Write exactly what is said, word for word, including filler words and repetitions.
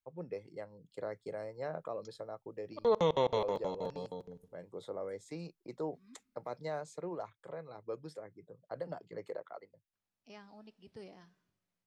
apapun deh yang kira-kiranya kalau misalnya aku dari Pulau Jawa nih main ke Sulawesi itu tempatnya seru lah, keren lah, bagus lah gitu. Ada nggak kira-kira Kak Alina? Yang unik gitu ya?